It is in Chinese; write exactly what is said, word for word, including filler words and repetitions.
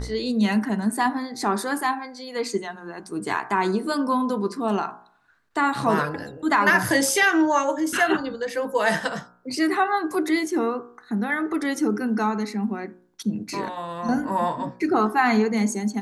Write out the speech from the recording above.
是一年可能三分，少说三分之一的时间都在度假，打一份工都不错了。大好多哇，那人不打工，那很羡慕啊，我很羡慕你们的生活呀。可是他们不追求，很多人不追求更高的生活品质，哦哦能哦，吃口饭有点闲钱。